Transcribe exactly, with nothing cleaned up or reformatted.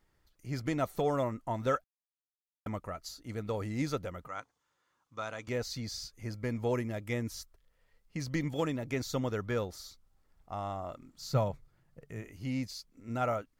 he's been a thorn on, on their Democrats, even though he is a Democrat. But I guess he's he's been voting against he's been voting against some of their bills. Um, so uh, he's not a